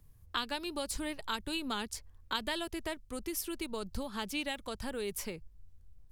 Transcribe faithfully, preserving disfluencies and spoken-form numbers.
আগামী বছরের আটই মার্চ আদালতে তার প্রতিশ্রুতিবদ্ধ হাজিরার কথা রয়েছে।